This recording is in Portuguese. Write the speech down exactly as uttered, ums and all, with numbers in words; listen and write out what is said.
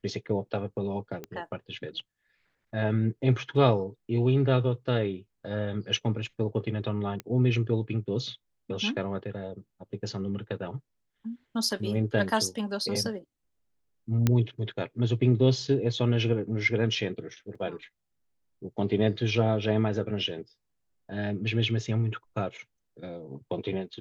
por isso é que eu optava pelo ao-card, a maior parte das vezes. Um, em Portugal, eu ainda adotei um, as compras pelo Continente Online ou mesmo pelo Pingo Doce. Eles hum? chegaram a ter a, a aplicação do Mercadão. Não sabia, no entanto, por acaso o Pingo Doce não é sabia. Muito, muito caro. Mas o Pingo Doce é só nas, nos grandes centros urbanos. O Continente já, já é mais abrangente. Uh, mas mesmo assim é muito caro. Uh, o Continente